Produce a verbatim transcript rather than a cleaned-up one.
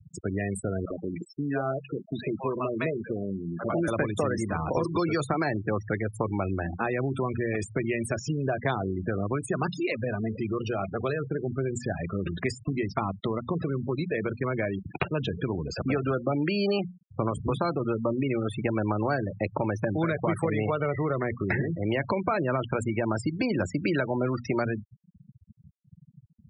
esperienza nella polizia, cioè tu sei formalmente un ispettore di Stato. Orgogliosamente, oltre che formalmente. Hai avuto anche esperienza sindacale all'interno della polizia, ma chi è veramente Igor Giarda? Quali altre competenze hai? Che studi hai fatto? Raccontami un po' di te, perché magari la gente lo vuole sapere. Io ho due bambini, sono sposato, due bambini, uno si chiama Emanuele e come sempre uno è qui fuori mi... inquadratura, ma è qui e mi accompagna, l'altra si chiama Sibilla, Sibilla come l'ultima re...